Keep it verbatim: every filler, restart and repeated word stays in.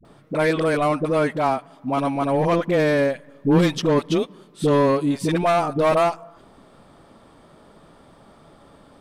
Trailer ఎలా ఉంటుందో ఇక మనం మన ఊహలకే ఊహించుకోవచ్చు. సో ఈ సినిమా ద్వారా